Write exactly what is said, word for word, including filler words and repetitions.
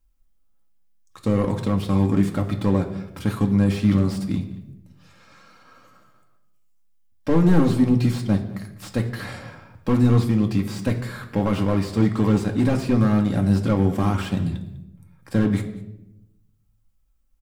ktoré, o ktorom sa hovorí v kapitole Přechodné šílenství. Plne rozvinutý vztek, vztek, plne rozvinutý vztek považovali stoikové za iracionální a nezdravou vášeň, které by,